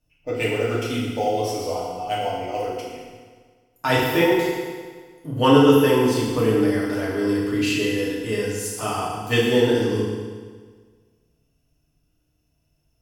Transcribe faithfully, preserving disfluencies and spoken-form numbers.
Okay, whatever team Bolus is on, I'm on the other team. I think one of the things you put in there that I really appreciated is uh, Vivian and Luke